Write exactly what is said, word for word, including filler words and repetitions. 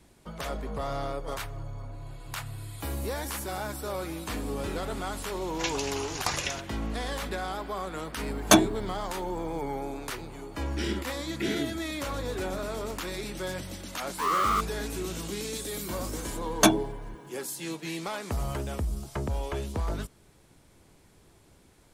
Papi, papa. Yes, I saw you, you a lot of my soul, and I wanna be with you in my home. Can you give me all your love, baby? I surrender to the rhythm of your soul. Yes, you'll be my mother. Always wanna.